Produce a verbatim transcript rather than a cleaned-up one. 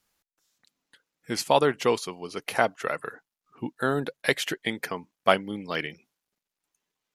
His father Joseph was a cab driver, who earned extra income by moonlighting.